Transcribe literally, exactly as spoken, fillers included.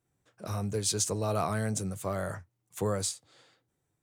Um, there's just a lot of irons in the fire for us.